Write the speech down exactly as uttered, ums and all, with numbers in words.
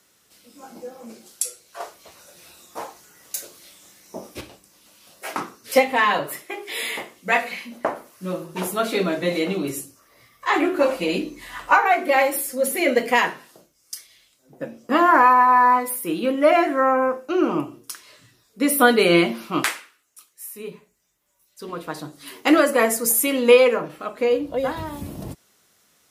Check out. No, it's not showing my belly anyways. I look okay. Alright guys, we'll see you in the car. Bye bye. See you later. Mm. This Sunday, eh? Hmm. See, too much fashion. Anyways guys, we'll see you later. Okay? Oh yeah. Bye.